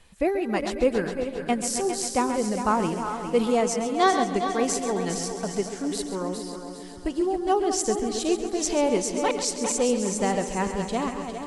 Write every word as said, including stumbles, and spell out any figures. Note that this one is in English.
very much bigger, and so stout in the body that he has none of the gracefulness of the true squirrels. But you will notice that the shape of his head is much the same as that of Happy Jack.